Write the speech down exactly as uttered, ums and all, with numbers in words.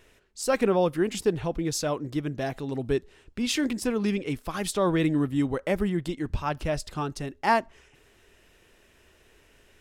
Second of all, if you're interested in helping us out and giving back a little bit, be sure and consider leaving a five-star rating and review wherever you get your podcast content at.